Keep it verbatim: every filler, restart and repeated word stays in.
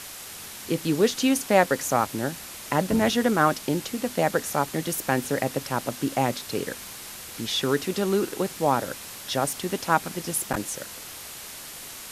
If you wish to use fabric softener, add the measured amount into the fabric softener dispenser at the top of the agitator. Be sure to dilute with water just to the top of the dispenser.